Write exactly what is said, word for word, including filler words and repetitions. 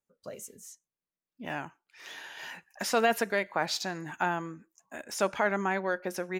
places? Yeah. So that's a great question. Um, so part of my work as a